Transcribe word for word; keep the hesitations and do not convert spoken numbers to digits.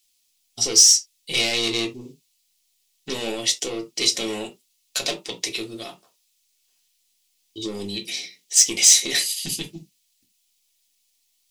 あ、そうです。エーアイエルエム の人って人の片っぽって曲が非常に好きですね。